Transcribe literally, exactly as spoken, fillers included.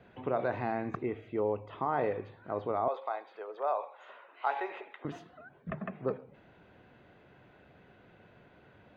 Put out their hands if you're tired. That was what I was planning to do as well. I think... Look.